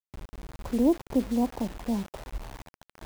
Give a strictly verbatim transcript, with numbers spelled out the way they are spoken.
клетки для котят